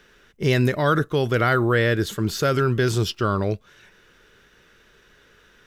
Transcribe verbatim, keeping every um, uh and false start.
And the article that I read is from Southern Business Journal.